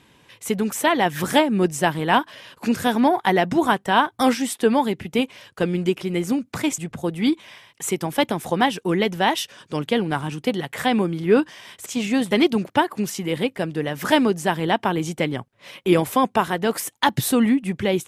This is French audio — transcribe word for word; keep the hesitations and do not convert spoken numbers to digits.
C'est donc ça la vraie mozzarella, contrairement à la burrata, injustement réputée comme une déclinaison presse du produit. C'est en fait un fromage au lait de vache dans lequel on a rajouté de la crème au milieu. Stigiosa n'est donc pas considérée comme de la vraie mozzarella par les Italiens. Et enfin, paradoxe absolu du plat